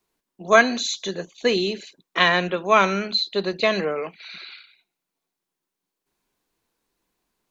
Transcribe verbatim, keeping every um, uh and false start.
Once to the thief, and once to the general.